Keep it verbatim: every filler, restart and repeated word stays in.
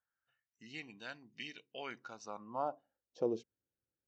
yeniden bir oy kazanma çalışması